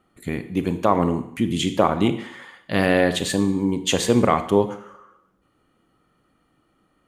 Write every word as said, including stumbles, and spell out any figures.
che diventavano più digitali, ehm, ci è sem mi ci è sembrato